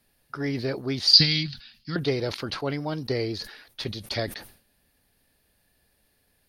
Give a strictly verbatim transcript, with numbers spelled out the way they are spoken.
agree that we save your data for twenty-one days to detect